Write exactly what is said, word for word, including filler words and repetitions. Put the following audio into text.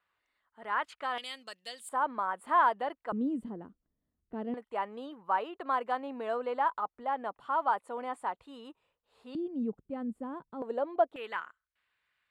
राजकारण्यांबद्दलचा माझा आदर कमी झाला, कारण त्यांनी वाईट मार्गाने मिळवलेला आपला नफा वाचवण्यासाठी हीन युक्त्यांचा अवलंब केला.